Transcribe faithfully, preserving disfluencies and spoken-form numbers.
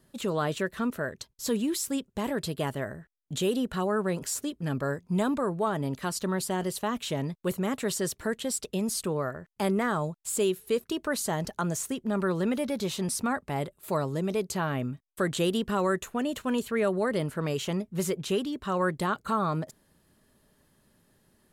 Visualize your comfort so you sleep better together. J D Power ranks Sleep Number number one in customer satisfaction with mattresses purchased in-store. And now, save fifty percent on the Sleep Number Limited Edition Smart Bed for a limited time. For J D Power twenty twenty-three award information, visit j d power dot com.